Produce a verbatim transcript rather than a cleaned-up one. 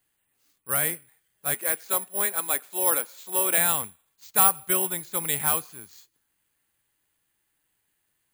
right? Like at some point, I'm like, Florida, slow down. Stop building so many houses.